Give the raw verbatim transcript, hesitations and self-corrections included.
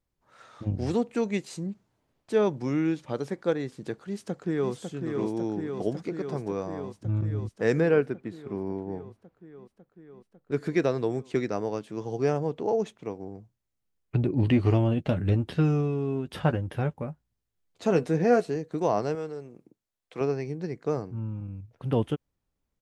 음. 우도 쪽이 진짜 물 바다 색깔이 진짜 크리스탈 클리어 수준으로 너무 깨끗한 거야. 음. 에메랄드 빛으로. 근데 그게 나는 너무 기억이 남아가지고 거기 한번 또 가고 싶더라고. 근데 우리 그러면 일단 렌트, 차 렌트 할 거야? 차 렌트 해야지. 그거 안 하면은 돌아다니기 힘드니까. 음, 근데 어차피